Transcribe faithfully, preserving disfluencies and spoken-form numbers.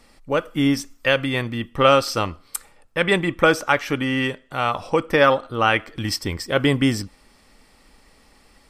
What is Airbnb Plus? Um, Airbnb Plus actually uh, hotel-like listings. Airbnb is